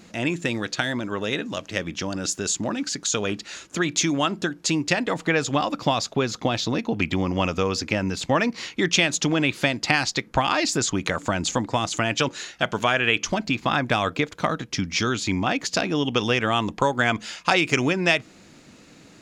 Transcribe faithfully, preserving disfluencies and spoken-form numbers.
anything retirement-related. Love to have you join us this morning, six oh eight, three two one, one three one zero. Don't forget as well, the Claus Quiz Question League. We'll be doing one of those again this morning. Your chance to win a fantastic prize this week. Our friends from Claus Financial have provided a twenty-five dollars gift card to Jersey Mike's. Tell you a little bit later on in the program how you can win that